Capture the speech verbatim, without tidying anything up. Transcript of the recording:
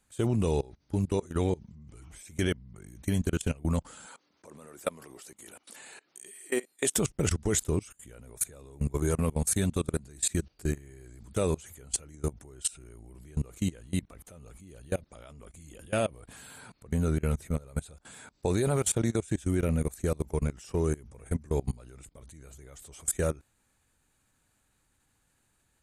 Segundo punto, y luego, si quiere, tiene interés en alguno, pormenorizamos lo que usted quiera. Eh, estos presupuestos que ha negociado un gobierno con ciento treinta y siete diputados y que han salido pues eh, urdiendo aquí y allí, pactando aquí y allá, pagando aquí y allá, poniendo dinero encima de la mesa, podrían haber salido si se hubieran negociado con el P S O E, por ejemplo, mayores partidas de gasto social.